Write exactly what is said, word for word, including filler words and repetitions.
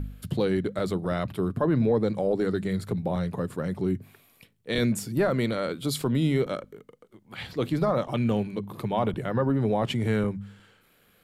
played as a Raptor, probably more than all the other games combined, quite frankly. And yeah, I mean, uh, just for me, uh, look, he's not an unknown commodity. I remember even watching him